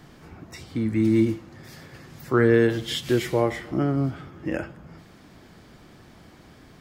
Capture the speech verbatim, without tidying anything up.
T V, fridge, dishwasher, uh, yeah.